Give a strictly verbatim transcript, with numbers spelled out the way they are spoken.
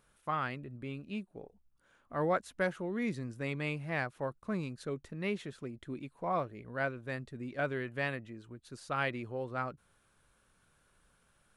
find in being equal, or what special reasons they may have for clinging so tenaciously to equality rather than to the other advantages which society holds out.